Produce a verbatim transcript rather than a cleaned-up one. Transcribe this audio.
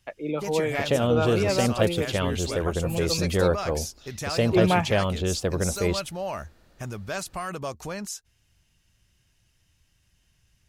Challenges, the same types of challenges they were going to face in Jericho. The same types of challenges they were going to face. And the best part about Quince?